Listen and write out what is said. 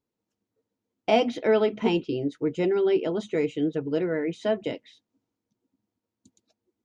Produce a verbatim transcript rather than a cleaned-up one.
Egg's early paintings were generally illustrations of literary subjects.